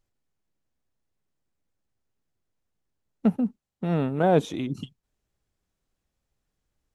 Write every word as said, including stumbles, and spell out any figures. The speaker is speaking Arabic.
امم ماشي.